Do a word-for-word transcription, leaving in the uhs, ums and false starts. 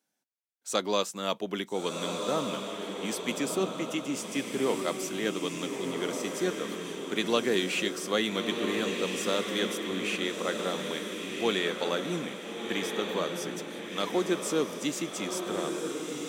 Согласно опубликованным данным, из пятисот пятидесяти трёх обследованных университетов, предлагающих своим абитуриентам соответствующие программы, более половины, триста двадцать, находятся в десяти странах.